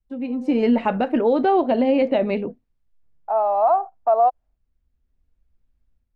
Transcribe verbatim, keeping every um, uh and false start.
شوفي انت اللي حباه في الاوضه وخليها هي تعمله. اه خلاص.